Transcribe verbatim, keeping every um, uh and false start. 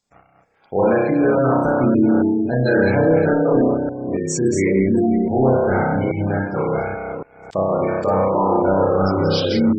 ولكننا نعتقد أن الهدف الأول من سلسلة هو تعميم التوبة، فقد اختار الله الرجل الشريف